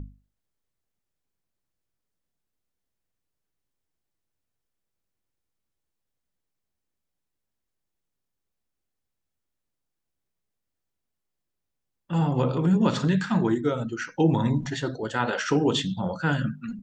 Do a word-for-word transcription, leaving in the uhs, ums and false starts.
哦，我我因为我曾经看过一个，就是欧盟这些国家的收入情况，我看，嗯